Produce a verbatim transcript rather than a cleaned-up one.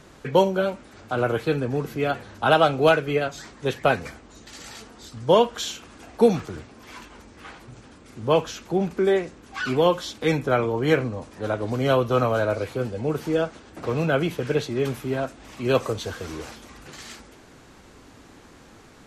Pongan a la región de Murcia a la vanguardia de España. Vox cumple. Vox cumple y Vox entra al gobierno de la Comunidad Autónoma de la región de Murcia con una vicepresidencia y dos consejerías.